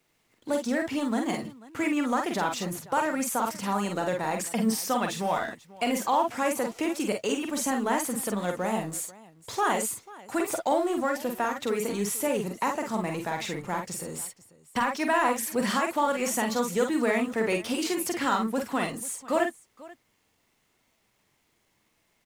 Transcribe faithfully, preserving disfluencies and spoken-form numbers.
Like European linen, premium luggage options, buttery soft Italian leather bags, and so much more. And it's all priced at fifty to eighty percent less than similar brands. Plus, Quince only works with factories that use safe and ethical manufacturing practices. Pack your bags with high-quality essentials you'll be wearing for vacations to come with Quince. Go to